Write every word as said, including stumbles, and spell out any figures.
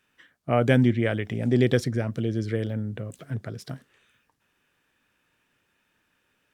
uh, than the reality. And the latest example is Israel and uh, and Palestine.